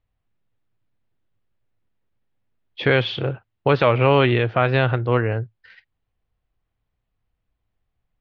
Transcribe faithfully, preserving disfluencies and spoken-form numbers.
确实，我小时候也发现很多人